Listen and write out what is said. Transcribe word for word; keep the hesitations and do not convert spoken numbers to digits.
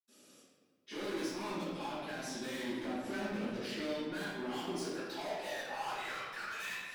Joining us on the podcast today, we've got friend of the show, Matt Robinson, the Talkhead Audio, coming in